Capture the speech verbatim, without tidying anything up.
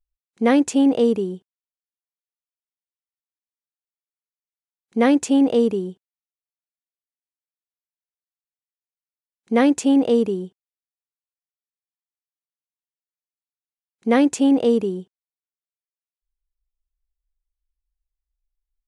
nineteen eighty, nineteen eighty, nineteen eighty, nineteen eighty.